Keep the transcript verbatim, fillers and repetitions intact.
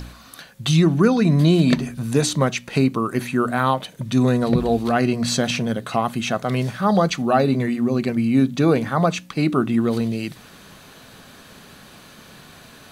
Do you really need this much paper if you're out doing a little writing session at a coffee shop? I mean, how much writing are you really going to be doing? How much paper do you really need?